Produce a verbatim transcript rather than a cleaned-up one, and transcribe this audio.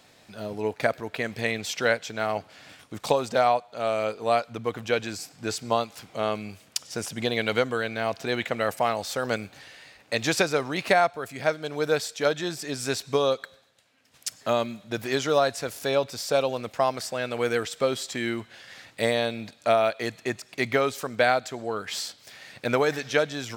a little capital campaign stretch, and now we've closed out uh, a lot, the book of Judges this month um, since the beginning of November, and now today we come to our final sermon. And just as a recap, or if you haven't been with us, Judges is this book um, that the Israelites have failed to settle in the promised land the way they were supposed to, and uh, it, it, it goes from bad to worse. And the way that Judges